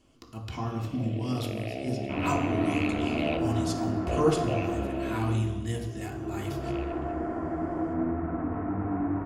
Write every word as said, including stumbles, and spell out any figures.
a part of who he was was his outlook on his own personal life and how he lived that life.